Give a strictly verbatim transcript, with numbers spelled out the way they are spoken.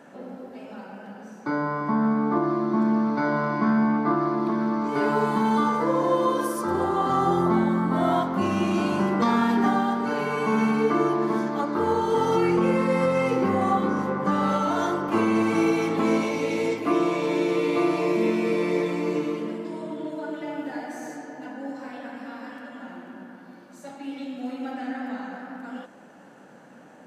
Sa piling mo'y madarama